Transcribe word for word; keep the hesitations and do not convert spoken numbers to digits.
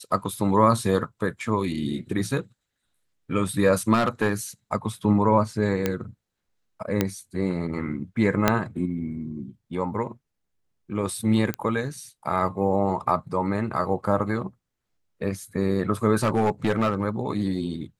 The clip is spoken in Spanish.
acostumbro a hacer pecho y tríceps. Los días martes acostumbro a hacer este, pierna y, y hombro. Los miércoles hago abdomen, hago cardio. Este, los jueves hago pierna de nuevo y